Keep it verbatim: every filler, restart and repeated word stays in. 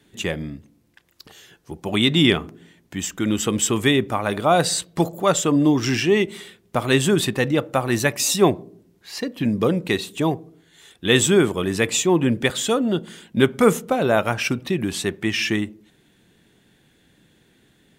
Vous pourriez dire, puisque nous sommes sauvés par la grâce, pourquoi sommes-nous jugés par les œuvres, c'est-à-dire par les actions? C'est une bonne question. Les œuvres, les actions d'une personne ne peuvent pas la racheter de ses péchés.